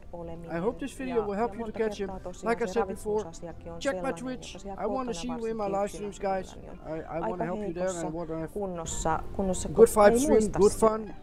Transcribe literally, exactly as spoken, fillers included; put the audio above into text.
I hope this video will help you to catch him. Like I said before, check my Twitch. I want to see you in my live streams, guys. I, I want to help you there and I want to have good five stream, good fun.